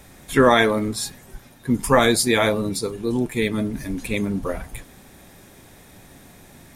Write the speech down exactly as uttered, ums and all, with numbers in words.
The islands comprise the islands of Little Cayman and Cayman Brac.